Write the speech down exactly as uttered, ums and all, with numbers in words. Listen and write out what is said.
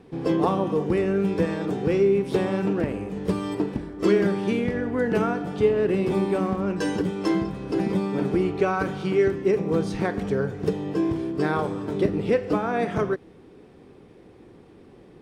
All the wind and waves and rain, we're here, we're not getting gone. When we got here, it was Hector. Now getting hit by hurricane.